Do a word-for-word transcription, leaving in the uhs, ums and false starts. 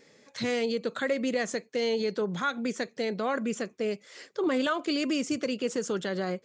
हैं, ये तो खड़े भी रह सकते हैं, ये तो भाग भी सकते हैं, दौड़ भी सकते हैं। तो महिलाओं के लिए भी इसी तरीके से सोचा जाए।